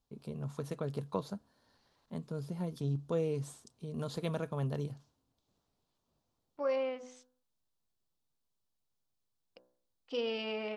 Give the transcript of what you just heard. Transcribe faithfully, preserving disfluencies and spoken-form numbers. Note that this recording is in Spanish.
que no fuese cualquier cosa. Entonces allí pues eh, no sé qué me recomendarías. Pues que